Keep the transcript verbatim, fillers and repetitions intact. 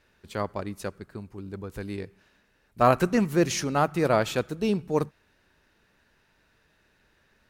făcea apariția pe câmpul de bătălie. Dar atât de înverșunat era și atât de important